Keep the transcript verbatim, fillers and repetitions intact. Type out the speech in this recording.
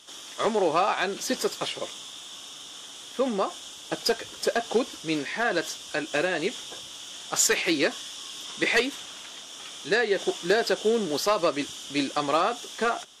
عمرها عن ستة أشهر. ثم التأكد من حالة الأرانب الصحية بحيث لا, لا تكون مصابة بالأمراض